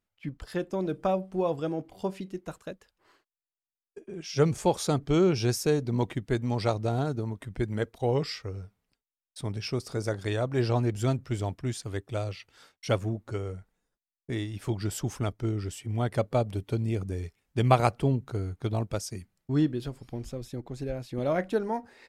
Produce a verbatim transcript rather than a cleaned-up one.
tu prétends ne pas pouvoir vraiment profiter de ta retraite? Je me force un peu, j'essaie de m'occuper de mon jardin, de m'occuper de mes proches. euh, Ce sont des choses très agréables et j'en ai besoin de plus en plus avec l'âge. J'avoue que et il faut que je souffle un peu. Je suis moins capable de tenir des, des marathons que, que dans le passé. Oui, bien sûr, il faut prendre ça aussi en considération. Alors actuellement,